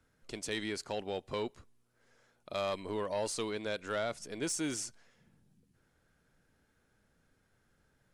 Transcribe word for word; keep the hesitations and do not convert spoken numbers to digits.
Kentavious Caldwell-Pope, um, who are also in that draft. And this is